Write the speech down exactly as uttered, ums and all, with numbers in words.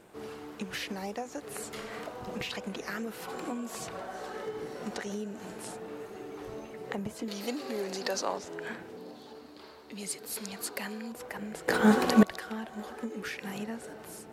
im Schneidersitz und strecken die Arme vor uns und drehen uns. Ein bisschen wie Windmühlen sieht das aus. Wir sitzen jetzt ganz, ganz gerade mit geradem Rücken im Schneidersitz